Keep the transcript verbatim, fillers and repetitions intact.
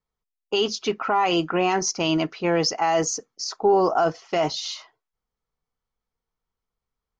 H. de Cry Gramstein appears as School of Fish.